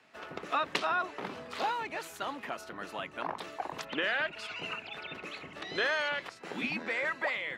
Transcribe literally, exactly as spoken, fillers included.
Uh, uh, well, I guess some customers like them. Next! Next! We Bear Bear!